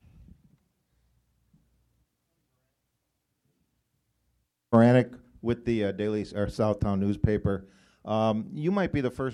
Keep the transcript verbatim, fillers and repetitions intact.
Moranek with the uh, Daily or Southtown newspaper. Um, you might be the first